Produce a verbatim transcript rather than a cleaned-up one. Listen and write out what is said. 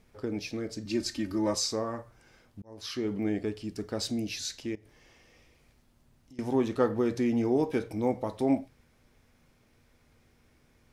Когда начинаются детские голоса, волшебные какие-то, космические. И вроде как бы это и не опыт, но потом